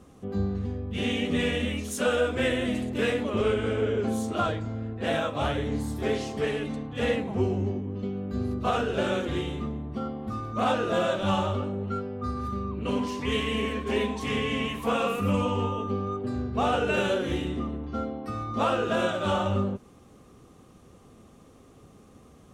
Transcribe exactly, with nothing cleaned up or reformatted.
Die Nixe mit dem Röslein, der Weißfisch mit dem Hut. Ballerie, Ballera, nun spielt in tiefer Flut. Ballerie, Ballera.